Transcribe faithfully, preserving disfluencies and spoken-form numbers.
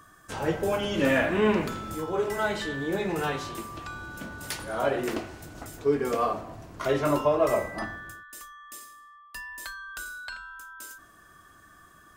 最高にいいね。うん、汚れもないし匂いもないし。やはりトイレは会社の顔だからな。